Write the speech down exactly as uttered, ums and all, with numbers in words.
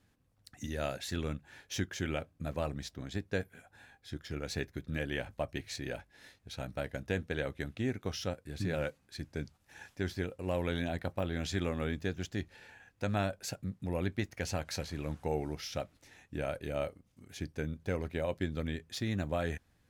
Ja silloin syksyllä mä valmistuin sitten syksyllä seitsemänkymmentäneljä papiksi ja, ja sain paikan Temppeliaukion kirkossa. Ja siellä mm. sitten tietysti laulelin aika paljon. Silloin olin tietysti tämä, mulla oli pitkä saksa silloin koulussa ja, ja sitten teologiaopintoni siinä vaiheessa